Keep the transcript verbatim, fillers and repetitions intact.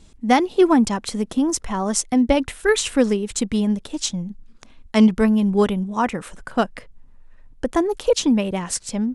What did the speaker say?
Then he went up to the king's palace and begged first for leave to be in the kitchen, and bring in wood and water for the cook. But then the kitchen maid asked him